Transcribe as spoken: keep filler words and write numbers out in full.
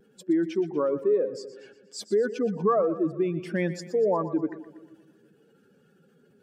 spiritual growth is. Spiritual growth is being transformed to become